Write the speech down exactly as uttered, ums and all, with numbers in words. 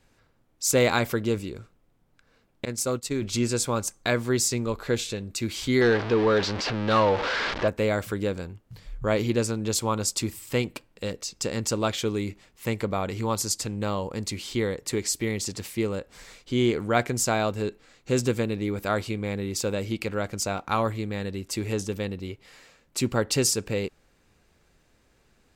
say, I forgive you. And so too, Jesus wants every single Christian to hear the words and to know that they are forgiven, right? He doesn't just want us to think it, to intellectually think about it. He wants us to know and to hear it, to experience it, to feel it. He reconciled his, his divinity with our humanity so that he could reconcile our humanity to his divinity, to participate